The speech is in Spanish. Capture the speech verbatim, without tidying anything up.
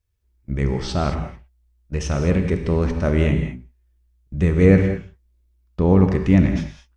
de gozar, de saber que todo está bien, de ver todo lo que tienes,